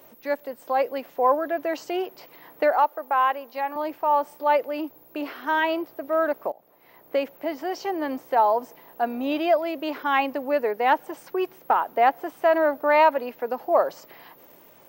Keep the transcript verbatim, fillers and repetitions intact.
drifted slightly forward of their seat. Their upper body generally falls slightly behind the vertical. They've positioned themselves immediately behind the wither. That's the sweet spot. That's the center of gravity for the horse.